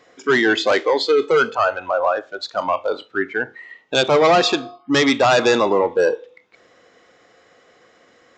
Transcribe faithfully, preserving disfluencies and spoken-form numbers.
three-year cycle, so the third time in my life it's come up as a preacher. And I thought, well, I should maybe dive in a little bit.